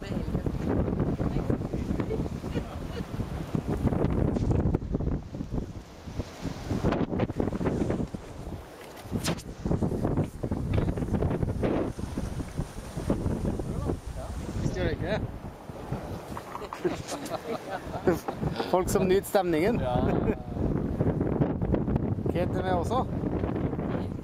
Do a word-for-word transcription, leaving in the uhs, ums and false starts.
Folk som nyter stemningen. Ja. Kjente med også.